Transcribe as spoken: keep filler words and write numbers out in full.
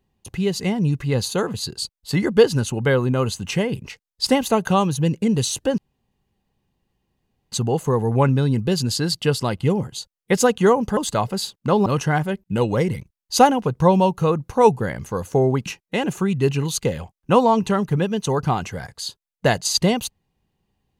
U P S and U P S services, so your business will barely notice the change. Stamps dot com has been indispensable for over one million businesses just like yours. It's like your own post office. No, no traffic, no waiting. Sign up with promo code PROGRAM for a four-week and a free digital scale. No long-term commitments or contracts. That's Stamps.